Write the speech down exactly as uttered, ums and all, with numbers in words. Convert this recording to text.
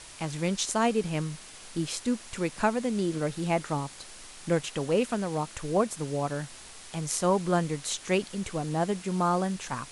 As Wrench sighted him, he stooped to recover the needler he had dropped, lurched away from the rock towards the water, and so blundered straight into another Jumalan trap.